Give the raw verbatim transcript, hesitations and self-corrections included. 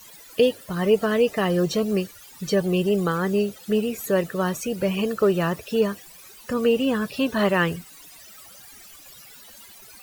एक पारिवारिक आयोजन में जब मेरी माँ ने मेरी स्वर्गवासी बहन को याद किया तो मेरी आंखें भर आईं।